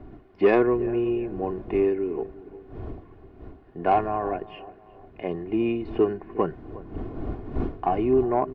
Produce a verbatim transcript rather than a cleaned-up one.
Jeremy Monteiro, Dana Raj, and Lee Sun Fun. Are you not